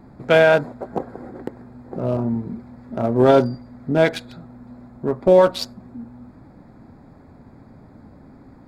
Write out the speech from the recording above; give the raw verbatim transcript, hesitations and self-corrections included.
bad. Um, I've read mixed reports